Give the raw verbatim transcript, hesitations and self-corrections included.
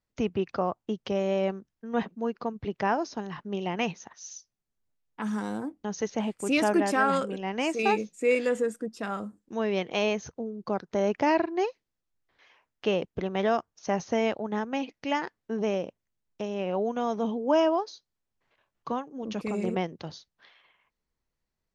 típico y que no es muy complicado son las milanesas. Ajá. No sé si has Sí he escuchado hablar de las escuchado, sí, milanesas. sí los he escuchado. Muy bien, es un corte de carne que primero se hace una mezcla de eh, uno o dos huevos con muchos Ok. condimentos.